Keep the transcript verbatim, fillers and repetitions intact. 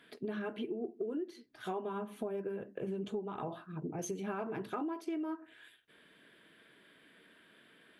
eine H P U und Traumafolgesymptome auch haben. Also sie haben ein Traumathema